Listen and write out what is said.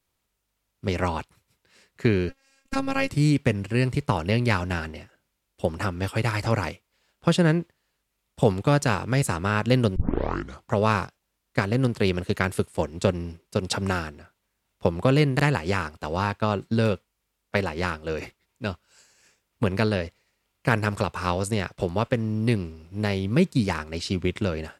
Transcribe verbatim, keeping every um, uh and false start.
ไม่รอดคือทำอะไรที่เป็นเรื่องที่ต่อเนื่องยาวนานเนี่ยผมทำไม่ค่อยได้เท่าไหร่เพราะฉะนั้นผมก็จะไม่สามารถเล่นดนตรีเพราะว่าการเล่นดนตรีมันคือการฝึกฝนจนจนชำนาญผมก็เล่นได้หลายอย่างแต่ว่าก็เลิกไปหลายอย่างเลยเนาะเหมือนกันเลยการทำ Clubhouse เนี่ยผมว่าเป็นหนึ่งในไม่กี่อย่างในชีวิตเลยนะ